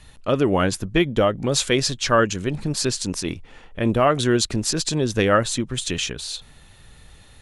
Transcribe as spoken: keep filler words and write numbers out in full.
Otherwise, the big dog must face a charge of inconsistency, and dogs are as consistent as they are superstitious.